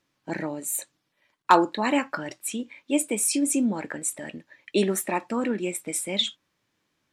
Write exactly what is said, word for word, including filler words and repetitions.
Roz. Autoarea cărții este Susie Morgenstern, ilustratorul este Serge